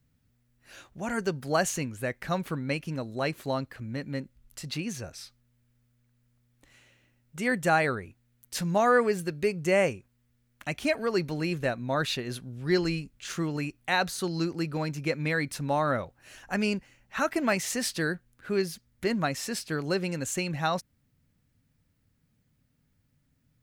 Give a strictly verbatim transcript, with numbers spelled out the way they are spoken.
What are the blessings that come from making a lifelong commitment to Jesus? Dear Diary, tomorrow is the big day. I can't really believe that Marcia is really, truly, absolutely going to get married tomorrow. I mean, how can my sister, who has been my sister living in the same house